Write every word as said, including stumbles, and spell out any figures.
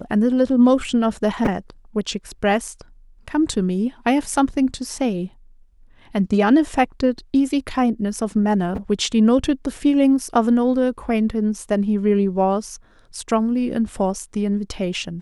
and a little motion of the head, which expressed, "Come to me, I have something to say," and the unaffected, easy kindness of manner which denoted the feelings of an older acquaintance than he really was, strongly enforced the invitation.